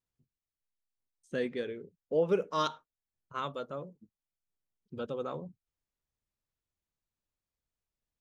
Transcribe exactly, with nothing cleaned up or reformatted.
सही कह रहे हो। और फिर आ, हाँ बताओ, बताओ बताओ।